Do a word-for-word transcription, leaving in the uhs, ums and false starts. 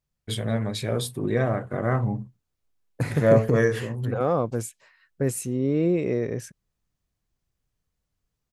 Suena demasiado estudiada, carajo. Qué fea fue eso, hombre. No, pues, pues sí, es